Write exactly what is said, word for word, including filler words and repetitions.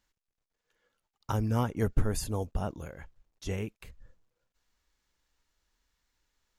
I'm not your personal butler, Jake.